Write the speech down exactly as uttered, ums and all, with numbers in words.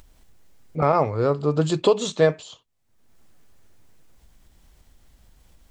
Não, é do- do- de todos os tempos.